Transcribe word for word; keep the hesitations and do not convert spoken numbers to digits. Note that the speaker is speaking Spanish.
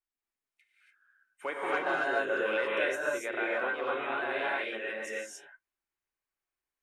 Fue comandante de las goletas de guerra de la Independencia.